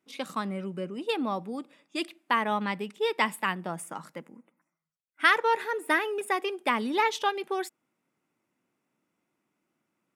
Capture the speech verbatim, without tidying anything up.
که خانه روبروی ما بود یک برآمدگی دستانداز ساخته بود. هر بار هم زنگ می‌زدیم دلیلش را می‌پرسید.